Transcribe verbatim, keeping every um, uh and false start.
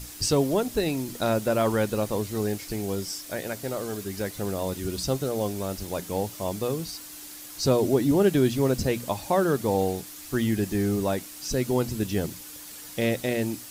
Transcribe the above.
So one thing uh, that I read that I thought was really interesting was, and I cannot remember the exact terminology, but it's something along the lines of like goal combos. So what you want to do is you want to take a harder goal for you to do, like say go into the gym, and, and